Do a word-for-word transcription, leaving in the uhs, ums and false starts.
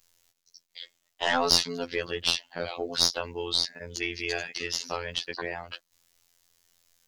Alice from the village, her horse stumbles, and Livia is thrown to the ground.